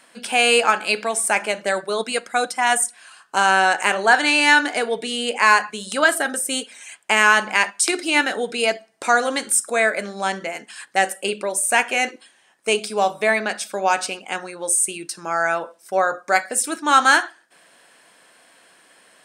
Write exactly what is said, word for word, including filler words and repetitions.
U K on April second, there will be a protest uh, at eleven A M It will be at the U S Embassy, and at two P M it will be at Parliament Square in London. That's April second. Thank you all very much for watching, and we will see you tomorrow for Breakfast with Mama.